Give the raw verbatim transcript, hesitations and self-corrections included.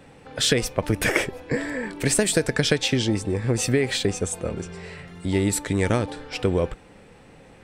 шесть попыток. Представь, что это кошачьи жизни. У тебя их шесть осталось. Я искренне рад, что вы...